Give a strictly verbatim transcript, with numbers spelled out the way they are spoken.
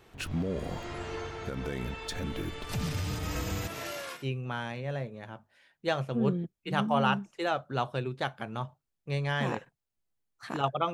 more than they intended จริงไหมอะไรอย่างเงี้ยครับอย่างสมมุติพีทาโกรัสที่เราเราเคยรู้จักกันเนาะง่ายๆเลยเราก็ต้อง